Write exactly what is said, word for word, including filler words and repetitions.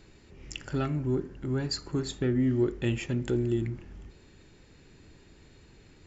Klang Road West Coast Ferry Road and Shenton Lane